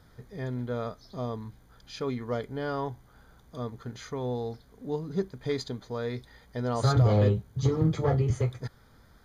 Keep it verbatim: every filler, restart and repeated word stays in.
and uh, um, show you right now. Um, control, we'll hit the paste and play, and then I'll Sunday, stop it. June twenty-sixth.